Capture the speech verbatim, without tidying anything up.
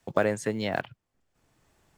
o para enseñar.